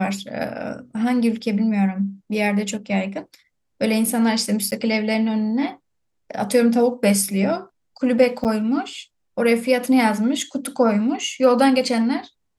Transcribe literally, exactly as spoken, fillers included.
var. Ee, hangi ülke bilmiyorum. Bir yerde çok yaygın. Böyle insanlar işte müstakil evlerin önüne atıyorum tavuk besliyor. Kulübe koymuş. Oraya fiyatını yazmış. Kutu koymuş. Yoldan geçenler